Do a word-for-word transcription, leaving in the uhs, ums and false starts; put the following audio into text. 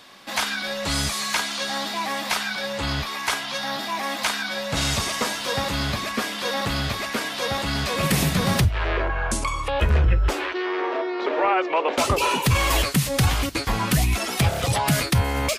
Surprise, motherfucker!